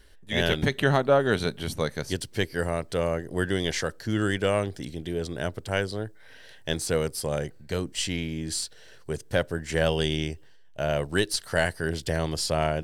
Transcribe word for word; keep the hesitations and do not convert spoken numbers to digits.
Do you and get to pick your hot dog, or is it just like a... You get to pick your hot dog. We're doing a charcuterie dog that you can do as an appetizer. And so it's like goat cheese with pepper jelly, uh, Ritz crackers down the side.